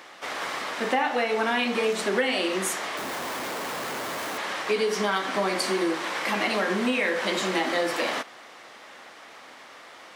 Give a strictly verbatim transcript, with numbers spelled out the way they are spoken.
But that way, when I engage the reins, it is not going to come anywhere near pinching that noseband.